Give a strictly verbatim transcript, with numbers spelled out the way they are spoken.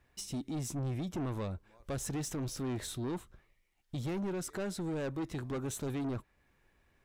из невидимого посредством своих слов, и я не рассказываю об этих благословениях